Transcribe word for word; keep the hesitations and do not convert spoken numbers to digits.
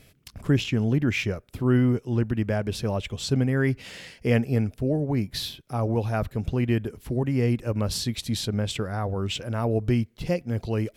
Christian leadership through Liberty Baptist Theological Seminary, and in four weeks I will have completed forty-eight of my sixty semester hours, and I will be technically